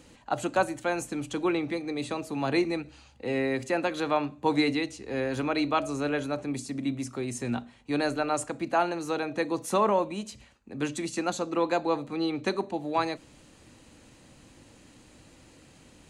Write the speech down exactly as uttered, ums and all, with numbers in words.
A przy okazji, trwając w tym szczególnym, pięknym miesiącu maryjnym, yy, chciałem także Wam powiedzieć, yy, że Maryi bardzo zależy na tym, byście byli blisko jej Syna. I ona jest dla nas kapitalnym wzorem tego, co robić, by rzeczywiście nasza droga była wypełnieniem tego powołania,